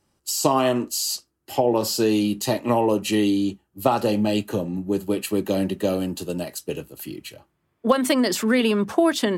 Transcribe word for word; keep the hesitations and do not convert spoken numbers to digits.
science, policy, technology, vade mecum with which we're going to go into the next bit of the future. One thing that's really important